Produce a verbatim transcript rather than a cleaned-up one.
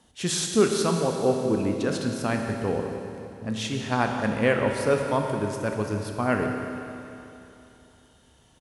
She stood somewhat awkwardly just inside the door, and she had an air of self-confidence that was inspiring.